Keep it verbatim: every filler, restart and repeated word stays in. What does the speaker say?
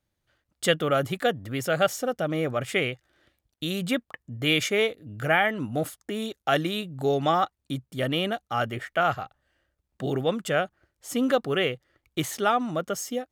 चतुरधिकद्विसहस्रतमे वर्षे ईजिप्ट् देशे ग्राण्ड् मुफ्ती अली गोमा इत्यनेन आदिष्टाः, पूर्वं च सिङ्गपुरे इस्लाम्मतस्य